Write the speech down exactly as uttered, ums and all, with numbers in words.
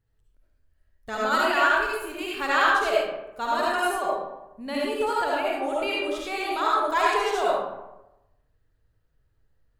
તમારી આંખની સ્થિતિ ખરાબ છે. કમર કસો, નહીં તો તમે મોટી મુશ્કેલીમાં મુકાઈ જશો.